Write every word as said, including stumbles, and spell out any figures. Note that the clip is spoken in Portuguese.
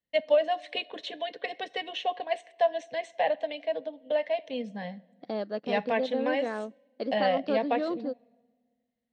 Depois eu fiquei curti muito, porque depois teve um show que eu mais estava na espera também, que era o do Black Eyed Peas, né. É, Black E a Eyed Peas é parte bem mais legal. Eles estavam é, e a todos parte juntos?